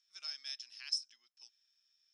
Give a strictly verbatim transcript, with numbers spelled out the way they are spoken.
Of it, I imagine, has to do with police.